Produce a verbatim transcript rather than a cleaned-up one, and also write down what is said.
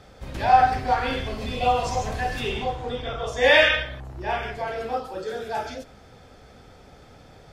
या ठिकाणी बंदी लाव असं म्हणण्याची हिंमत कोणी करत असेल, या ठिकाणी मग बजरंगाची